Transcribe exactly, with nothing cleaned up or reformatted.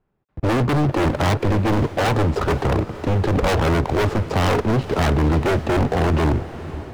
Neben den adligen Ordensrittern dienten auch eine große Zahl Nichtadelige dem Orden.